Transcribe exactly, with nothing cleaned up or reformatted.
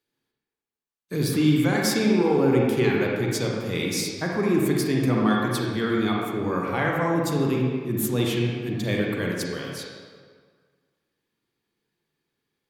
As the vaccine rollout in Canada picks up pace, equity and fixed income markets are gearing up for higher volatility, inflation, and tighter credit spreads.